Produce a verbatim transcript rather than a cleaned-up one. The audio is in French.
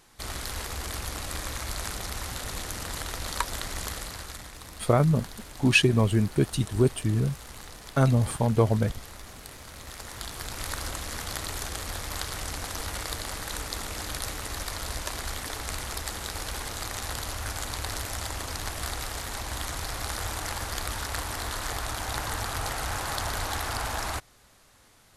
Femme couchée dans une petite voiture, un enfant dormait.